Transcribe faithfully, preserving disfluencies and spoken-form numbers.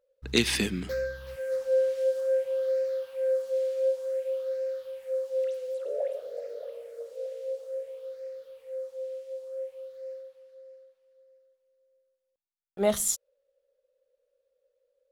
F M. Merci.